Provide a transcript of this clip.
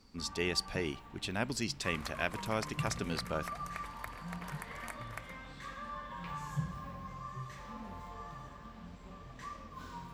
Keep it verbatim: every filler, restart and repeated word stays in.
D S P, which enables his team to advertise to customers both